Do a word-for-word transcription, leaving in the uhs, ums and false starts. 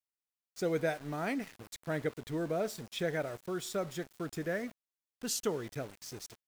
So with that in mind, let's crank up the tour bus and check out our first subject for today, the storytelling system.